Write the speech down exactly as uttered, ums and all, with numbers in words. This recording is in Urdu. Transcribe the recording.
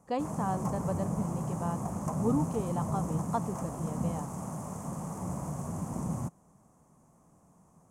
کئی سال در بدر پھرنے کے بعد مرو کے علاقہ میں قتل کر دیا گیا۔